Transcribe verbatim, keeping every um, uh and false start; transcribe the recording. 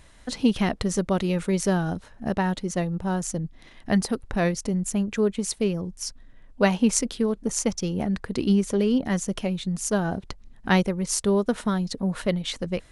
he kept as a body of reserve about his own person, and took post in Saint George's Fields, where he secured the city and could easily, as occasion served, either restore the fight or finish the victory.